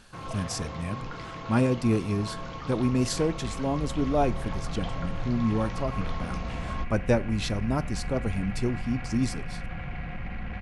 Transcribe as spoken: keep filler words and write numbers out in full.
Then said Neb, my idea is that we may search as long as we like for this gentleman whom you are talking about, but that we shall not discover him till he pleases.